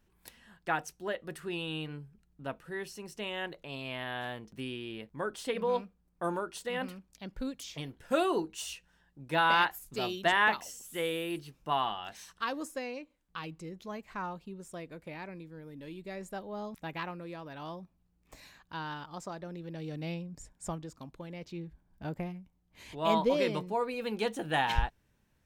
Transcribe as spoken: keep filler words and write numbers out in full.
got split between the piercing stand and the merch table mm-hmm. or merch stand. Mm-hmm. And Pooch. And Pooch got backstage the backstage boss. boss. I will say, I did like how he was like, okay, I don't even really know you guys that well. Like, I don't know y'all at all. Uh, also, I don't even know your names, so I'm just going to point at you, okay? Well, and then, okay, before we even get to that,